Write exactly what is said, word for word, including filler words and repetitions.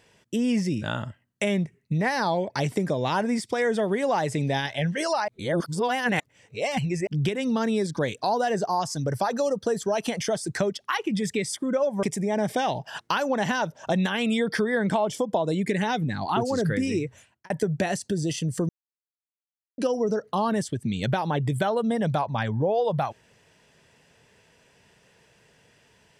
Easy. Nah. And now I think a lot of these players are realizing that and realize, yeah, yeah, getting money is great. All that is awesome. But if I go to a place where I can't trust the coach, I could just get screwed over, get to the N F L. I want to have a nine-year career in college football that you can have now. Which I want to be at the best position for me. Go where they're honest with me about my development, about my role, about